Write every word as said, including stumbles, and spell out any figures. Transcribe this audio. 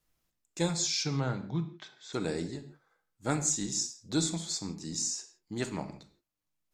quinze chemin Goutte Soleil, vingt-six, deux cent soixante-dix, Mirmande